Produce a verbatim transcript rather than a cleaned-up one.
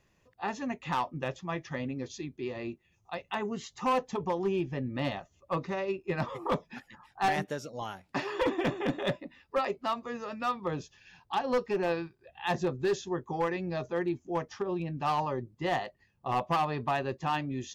as an accountant, that's my training, a C P A, I, I was taught to believe in math, okay? You know, math doesn't lie. Right, numbers are numbers. I look at, a, as of this recording, a thirty-four trillion dollars debt. Uh, probably by the time you